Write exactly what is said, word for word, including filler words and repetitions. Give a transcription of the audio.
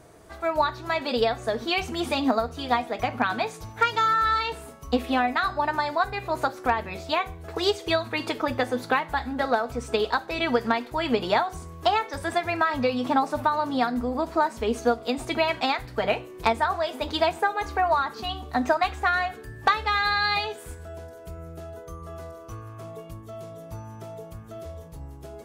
for watching my video. So here's me saying hello to you guys like I promised. Hi guys! If you are not one of my wonderful subscribers yet, please feel free to click the subscribe button below to stay updated with my toy videos. And just as a reminder, you can also follow me on Google plus, Facebook, Instagram, and Twitter. As always, thank you guys so much for watching. Until next time, bye guys!